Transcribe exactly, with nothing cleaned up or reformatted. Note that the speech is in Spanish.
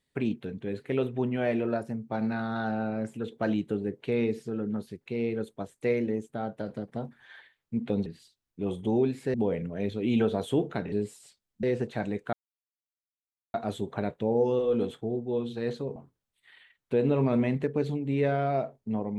frito. Entonces, que los buñuelos, las empanadas, los palitos de queso, los no sé qué, los pasteles, ta, ta, ta, ta. Entonces, los dulces, bueno, eso. Y los azúcares, es desecharle azúcar a todo, los jugos, eso. Entonces, normalmente, pues un día normal.